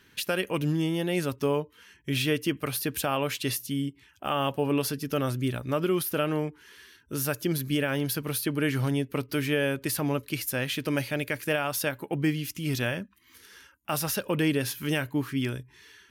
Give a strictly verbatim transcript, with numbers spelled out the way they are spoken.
Jsi tady odměněnej za to, že ti prostě přálo štěstí a povedlo se ti to nazbírat. Na druhou stranu za tím sbíráním se prostě budeš honit, protože ty samolepky chceš, je to mechanika, která se jako objeví v té hře a zase odejde v nějakou chvíli.